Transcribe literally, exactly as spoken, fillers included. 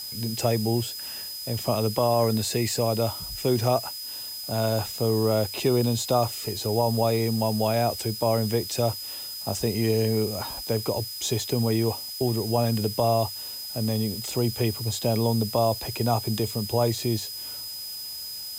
tables in front of the bar and the Seasider food hut uh, for uh, queuing and stuff. It's a one way in, one way out through Bar Invicta. I think you they've got a system where you order at one end of the bar, and then you, three people can stand along the bar picking up in different places.